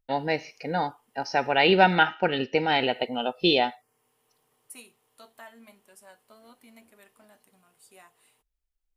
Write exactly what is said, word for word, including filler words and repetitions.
Vos me decís que no. O sea, por ahí va más por el tema de la tecnología. Sí, totalmente. O sea, todo tiene que ver con la tecnología.